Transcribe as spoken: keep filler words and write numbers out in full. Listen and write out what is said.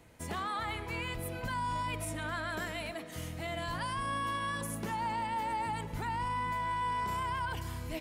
Time, it's my time, and I'll stand proud.